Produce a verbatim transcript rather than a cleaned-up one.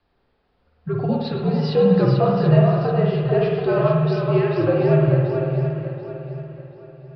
Le groupe se positionne comme partenaire stratégique d'acheteur industriel de la